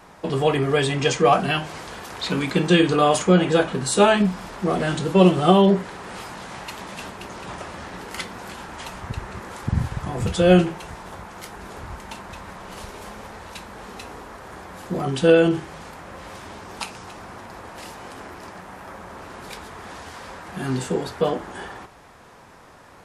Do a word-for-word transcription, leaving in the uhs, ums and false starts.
The volume of resin just right now, so we can do the last one exactly the same, right down to the bottom of the hole, half a turn, one turn, and the fourth bolt.